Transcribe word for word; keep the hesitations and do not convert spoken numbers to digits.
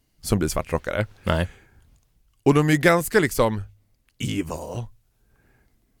som blir svartrockare. Nej. Och de är ju ganska liksom evil.